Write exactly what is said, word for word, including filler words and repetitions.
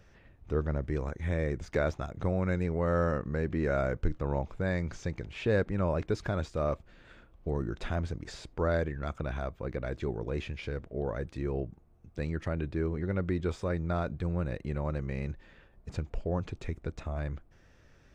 they're going to be like, hey, this guy's not going anywhere. Maybe I picked the wrong thing, sinking ship, you know, like this kind of stuff. Or your time's going to be spread, and you're not going to have like an ideal relationship or ideal thing you're trying to do. You're going to be just like not doing it, you know what I mean? It's important to take the time